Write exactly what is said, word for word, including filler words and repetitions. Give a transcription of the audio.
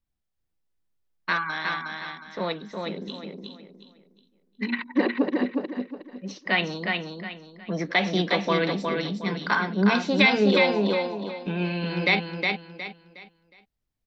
ああ、そうですよね。確かに、難しいところですね。なんか、みなし残業、うーん、だ、だ、